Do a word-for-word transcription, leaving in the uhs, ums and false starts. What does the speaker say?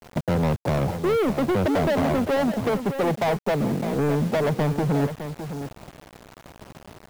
Niin, se sitten miten keskustelupaikka tällaiseen kysymykseen.